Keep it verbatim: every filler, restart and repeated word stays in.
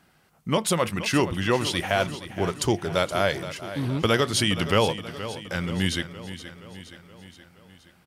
Not so much mature, because you obviously had what it took at that age, mm-hmm. but they got to see you develop and the music